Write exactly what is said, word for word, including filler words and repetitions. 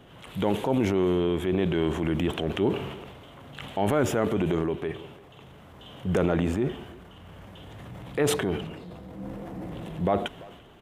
Donc, comme je venais de vous le dire tantôt, on va essayer un peu de développer, d'analyser. Est-ce que Bato